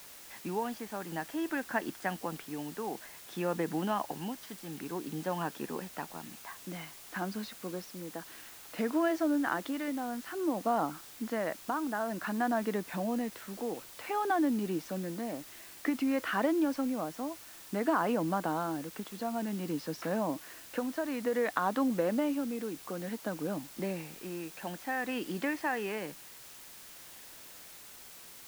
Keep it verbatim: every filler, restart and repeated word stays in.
요원시설이나 케이블카 입장권 비용도 기업의 문화 업무 추진비로 인정하기로 했다고 합니다. 네, 다음 소식 보겠습니다. 대구에서는 아기를 낳은 산모가 이제 막 낳은 갓난 아기를 병원에 두고 퇴원하는 일이 있었는데 그 뒤에 다른 여성이 와서 내가 아이 엄마다 이렇게 주장하는 일이 있었어요. 경찰이 이들을 아동 매매 혐의로 입건을 했다고요? 네, 이 경찰이 이들 사이에